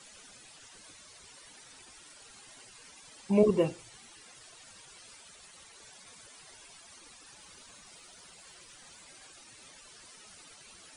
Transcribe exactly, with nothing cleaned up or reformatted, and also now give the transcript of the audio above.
Muda.